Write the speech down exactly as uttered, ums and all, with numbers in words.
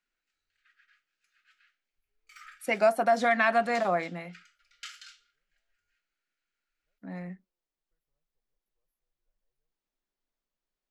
Você gosta da jornada do herói, né? É.